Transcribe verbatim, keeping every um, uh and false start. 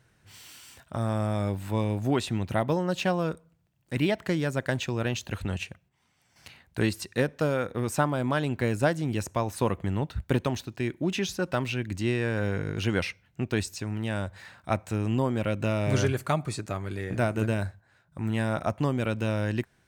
В восемь утра было начало. Редко я заканчивал раньше трех ночи. То есть это самое маленькое за день, я спал сорок минут, при том, что ты учишься там же, где живешь. Ну, то есть у меня от номера до... Вы жили в кампусе там или... Да, да, да. У меня от номера до